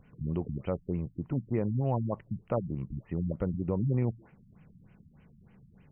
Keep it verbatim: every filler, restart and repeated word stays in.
Conduc această instituție, nu am acceptat din presiune pentru domeniu